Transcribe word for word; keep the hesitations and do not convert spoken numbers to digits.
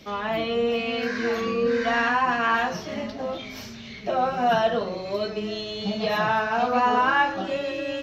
तो तो रो दिया